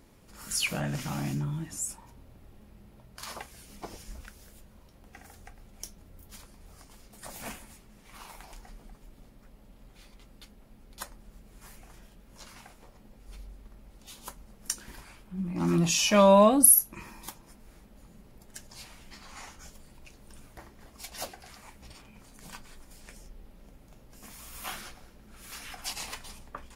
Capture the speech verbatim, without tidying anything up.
It's really very nice. On the shores,